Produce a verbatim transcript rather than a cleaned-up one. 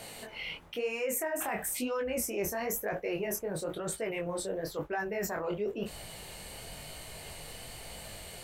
que esas acciones y esas estrategias que nosotros tenemos en nuestro plan de desarrollo y